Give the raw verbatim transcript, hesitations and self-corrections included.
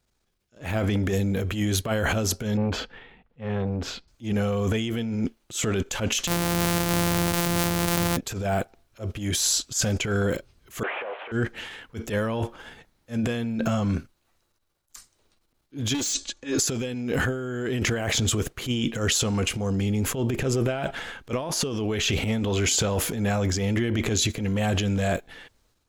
having been abused by her husband. And, you know, they even sort of touched to that abuse center for shelter with Daryl. And then um, just so then her interactions with Pete are so much more meaningful because of that. But also the way she handles herself in Alexandria, because you can imagine that